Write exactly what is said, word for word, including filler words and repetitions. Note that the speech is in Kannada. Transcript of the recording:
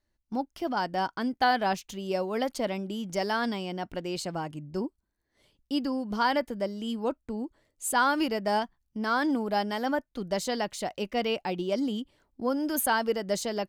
ಮುಖ್ಯವಾದ ಅಂತಾರಾಷ್ಟ್ರೀಯ ಒಳಚರಂಡಿ ಜಲಾನಯನ ಪ್ರದೇಶವಾಗಿದ್ದು, ಇದು ಭಾರತದಲ್ಲಿ ಒಟ್ಟು ಸಾವಿರದ ನಾನ್ನೂರ ನಲವತ್ತು ದಶಲಕ್ಷ ಎಕರೆ ಅಡಿಯಲ್ಲಿ ಒಂದು ಸಾವಿರ ದಶಲಕ್ಷ